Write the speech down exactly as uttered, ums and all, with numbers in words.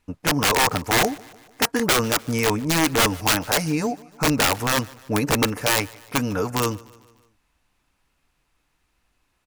Trong nội ô thành phố, các tuyến đường ngập nhiều như đường Hoàng Thái Hiếu, Hưng Đạo Vương, Nguyễn Thị Minh Khai, Trưng Nữ Vương.